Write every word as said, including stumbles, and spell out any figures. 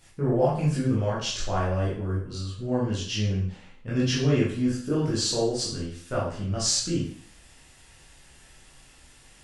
They were walking through the March twilight where it was as warm as June, and the joy of youth filled his soul so that he felt he must speak.